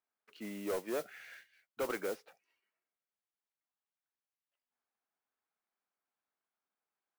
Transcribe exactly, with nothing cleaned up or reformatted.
Kijowie. Dobry gest.